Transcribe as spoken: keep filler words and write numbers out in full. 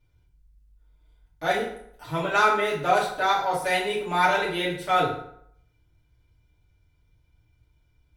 एहि हमलामे दस टा असैनिक मारल गेल छल।